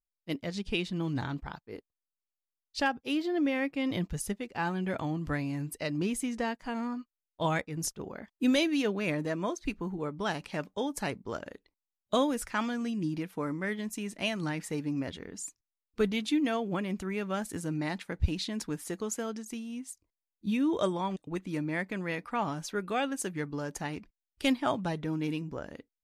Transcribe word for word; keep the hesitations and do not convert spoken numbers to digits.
an educational nonprofit. Shop Asian American and Pacific Islander-owned brands at Macy's dot com or in-store. You may be aware that most people who are Black have O-type blood. O is commonly needed for emergencies and life-saving measures. But did you know one in three of us is a match for patients with sickle cell disease? You, along with the American Red Cross, regardless of your blood type, can help by donating blood.